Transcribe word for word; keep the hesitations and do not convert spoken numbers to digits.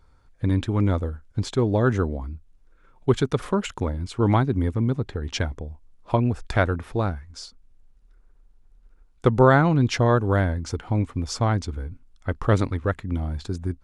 and into another and still larger one, which at the first glance reminded me of a military chapel, hung with tattered flags. The brown and charred rags that hung from the sides of it I presently recognized as the